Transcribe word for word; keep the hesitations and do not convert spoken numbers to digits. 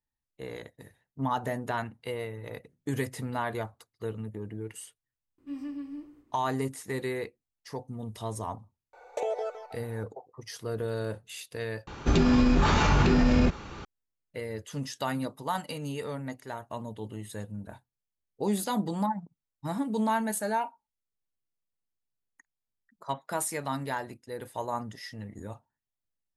e, madenden e, üretimler yaptıklarını görüyoruz. Aletleri çok muntazam. E, okuçları işte e, tunçtan yapılan en iyi örnekler Anadolu üzerinde. O yüzden bunlar Hı bunlar mesela Kafkasya'dan geldikleri falan düşünülüyor.